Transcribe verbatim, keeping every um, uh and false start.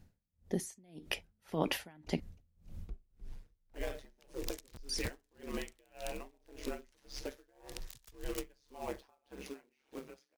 The snake fought frantic. I got two pencil thicknesses here. We're going to make a normal tension wrench with this thicker guy. We're going to make a smaller top tension wrench with this guy.